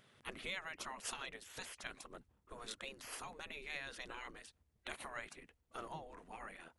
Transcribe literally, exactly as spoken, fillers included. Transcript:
And here at your side is this gentleman, who has been so many years in armies, decorated, an old warrior.